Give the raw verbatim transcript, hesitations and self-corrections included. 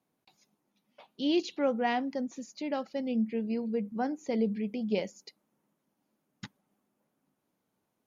Each program consisted of an interview with one celebrity guest.